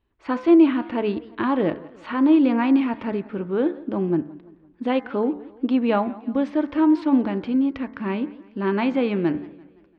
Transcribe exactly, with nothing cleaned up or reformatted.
सासे नेहाथारि आरो सानै लेङाइ नेहाथारिफोरबो दंमोन, जायखौ गिबियाव बोसोरथाम समगान्थिनि थाखाय लानाय जायोमोन।